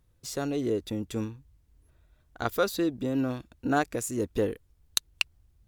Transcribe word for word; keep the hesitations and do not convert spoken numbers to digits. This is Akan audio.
hyɛ no yɛ tuntum. Afasu ebien no n'akɛse yɛ pɛr.